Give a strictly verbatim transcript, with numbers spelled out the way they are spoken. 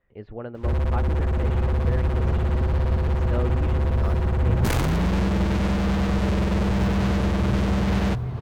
is one of the most popular fish and very delicious, though usually not